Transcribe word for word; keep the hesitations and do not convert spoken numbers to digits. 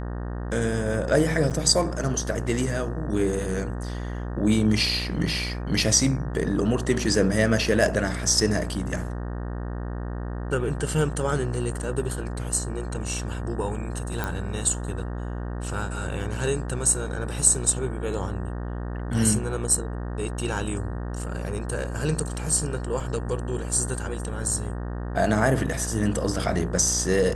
آه، اي حاجه هتحصل انا مستعد ليها، و ومش مش مش هسيب الامور تمشي زي ما هي ماشيه، لا ده انا هحسنها اكيد يعني. طب انت فاهم طبعا ان الاكتئاب ده بيخليك تحس ان انت مش محبوب او ان انت تقيل على الناس وكده. فيعني هل انت مثلا، انا بحس ان صحابي بيبعدوا عني، بحس ان انا امم مثلا بقيت تقيل عليهم. فيعني انت، هل انت كنت حاسس انك لوحدك برضو؟ الاحساس ده اتعاملت معاه ازاي؟ انا عارف الاحساس اللي انت قصدك عليه، بس